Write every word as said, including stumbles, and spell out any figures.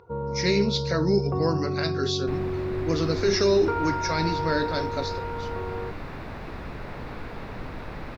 James Carew O'Gorman Anderson was an official with Chinese Maritime Customs.